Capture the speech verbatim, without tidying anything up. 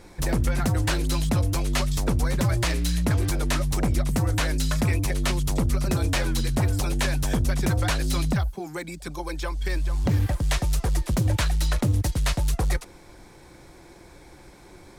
Then burn out the rims, don't stop, don't watch the boy that I end. Now we in the block, hoodie up for events. Getting kept close, cause we plotting on them with the kids on ten. Back to the back, that's on tap, all ready to go and jump in. Jump in.